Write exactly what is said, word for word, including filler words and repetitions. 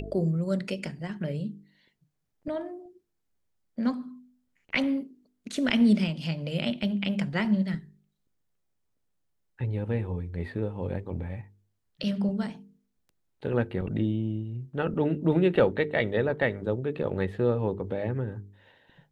cùng luôn cái cảm giác đấy. Nó nó anh khi mà anh nhìn hàng hàng đấy anh anh anh cảm giác như thế nào? Anh nhớ về hồi ngày xưa hồi anh còn bé. Em cũng vậy. Tức là kiểu đi, nó đúng đúng như kiểu cái cảnh đấy là cảnh giống cái kiểu ngày xưa hồi còn bé mà